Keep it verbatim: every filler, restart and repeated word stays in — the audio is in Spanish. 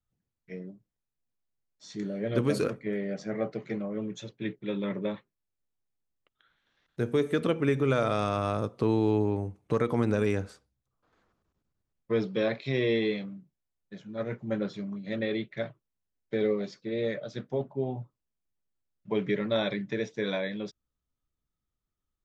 Ok. Sí, la voy a anotar Después, porque hace rato que no veo muchas películas, la verdad. después, ¿qué otra película tú, tú recomendarías? Pues vea que es una recomendación muy genérica, pero es que hace poco volvieron a dar Interestelar en los